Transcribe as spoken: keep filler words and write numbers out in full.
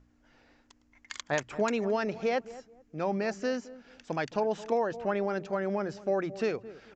I have twenty-one hits, no misses, so my total score is twenty-one and twenty-one is forty-two.